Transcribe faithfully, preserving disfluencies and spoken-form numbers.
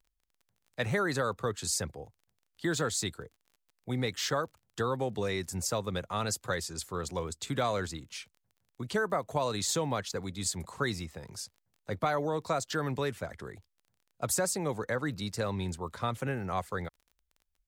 At Harry's, our approach is simple. Here's our secret. We make sharp, durable blades and sell them at honest prices for as low as two dollars each. We care about quality so much that we do some crazy things, like buy a world-class German blade factory. Obsessing over every detail means we're confident in offering